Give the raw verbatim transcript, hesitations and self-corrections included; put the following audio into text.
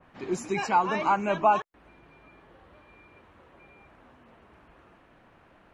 Islık çaldım anne bak.